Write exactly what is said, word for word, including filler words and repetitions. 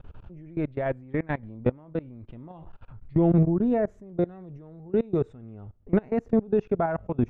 اینجوری جزیره نگیم، به ما بگیم که ما جمهوری هستیم به نام جمهوری یوسونیا. اینا اسمی بودش که برای خودشون